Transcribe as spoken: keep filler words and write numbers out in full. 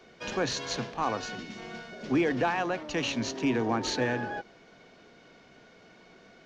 twists of policy. We are dialecticians, Tita once said.